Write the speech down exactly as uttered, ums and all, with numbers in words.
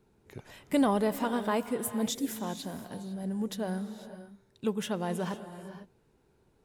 Okay. Genau, der Pfarrer Reike ist mein Stiefvater. Also meine Mutter logischerweise hat